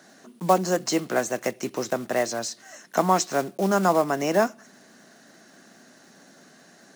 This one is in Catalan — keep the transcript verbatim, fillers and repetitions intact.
bons exemples d'aquest tipus d'empreses que mostren una nova manera